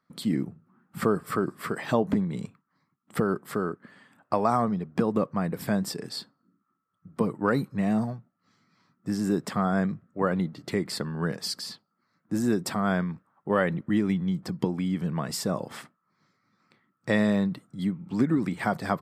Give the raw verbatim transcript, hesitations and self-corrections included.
you for for for helping me, for for allowing me to build up my defenses. But right now, this is a time where I need to take some risks. This is a time where I really need to believe in myself. And you literally have to have